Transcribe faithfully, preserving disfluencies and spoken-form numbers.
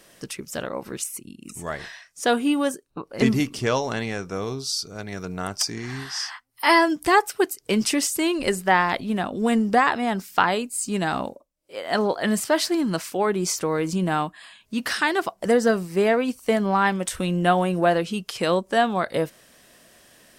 the troops that are overseas. Right. So he was... Did he kill any of those, any of the Nazis? And that's what's interesting is that, you know, when Batman fights, you know, and especially in the forties stories, you know, you kind of, there's a very thin line between knowing whether he killed them or if